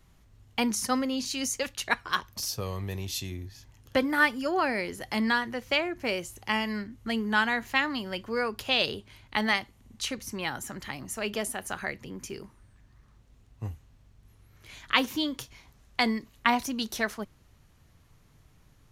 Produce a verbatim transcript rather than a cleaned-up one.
And so many shoes have dropped. So many shoes. But not yours and not the therapist and, like, not our family. Like, we're okay. And that trips me out sometimes. So I guess that's a hard thing, too. Hmm. I think, and I have to be careful.